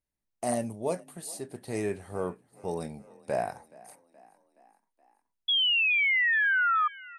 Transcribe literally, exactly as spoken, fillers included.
And what precipitated her pulling back?